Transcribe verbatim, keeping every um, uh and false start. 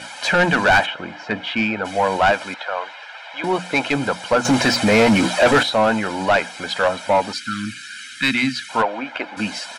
"Turn to Rashleigh," said she in a more lively tone. "You will think him the pleasantest man you ever saw in your life, Mister Osbaldistone. That is, for a week at least.